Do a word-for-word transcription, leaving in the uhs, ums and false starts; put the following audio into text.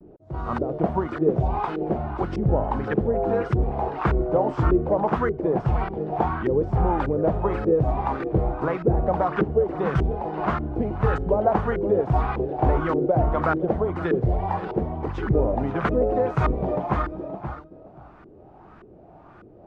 I'm about to freak this. What you want me to freak this? Don't sleep, I'ma freak this. Yo, it's smooth when I freak this. Lay back, I'm about to freak this. Peep this while I freak this. Lay on back, I'm about to freak this. What you want me to freak this?